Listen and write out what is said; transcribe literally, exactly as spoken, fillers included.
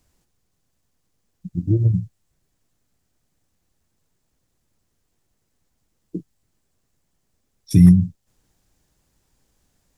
Mm. Sí,